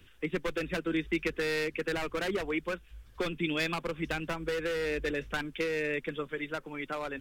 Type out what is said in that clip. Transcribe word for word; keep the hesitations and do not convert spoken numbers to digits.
aquest potencial turístic que té, que té l'Alcora, i avui pues, continuem aprofitant també de, de l'estant que, que ens ofereix la Comunitat Valenciana.